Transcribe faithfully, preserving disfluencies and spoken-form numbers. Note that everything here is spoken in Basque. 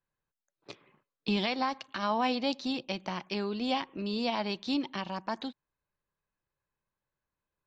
Igelak ahoa ireki eta eulia mihia harekin harrapatu zuen.